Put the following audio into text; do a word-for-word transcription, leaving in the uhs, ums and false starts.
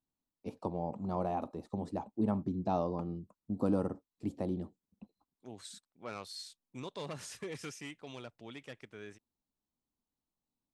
es como una obra de arte, es como si las hubieran pintado con un color cristalino. Uf, bueno, s- no todas, eso sí, como las públicas que te decía.